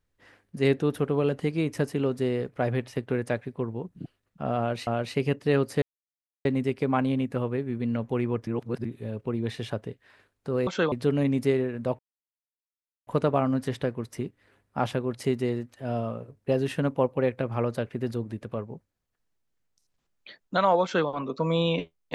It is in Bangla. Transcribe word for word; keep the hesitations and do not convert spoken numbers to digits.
যেহেতু ছোটবেলা থেকে ইচ্ছা ছিল যে প্রাইভেট সেক্টরে চাকরি করব, আর আর সেক্ষেত্রে হচ্ছে নিজেকে মানিয়ে নিতে হবে বিভিন্ন পরিবর্তিত আহ, পরিবেশের সাথে। তো অবশ্যই এর জন্যই নিজের দক্ষতা বাড়ানোর চেষ্টা করছি। আশা করছি যে গ্রাজুয়েশনের পরপরে একটা ভালো চাকরিতে যোগ দিতে পারবো। না না, অবশ্যই বন্ধু, তুমি